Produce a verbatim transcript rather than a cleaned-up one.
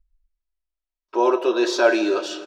Porto de Saríos.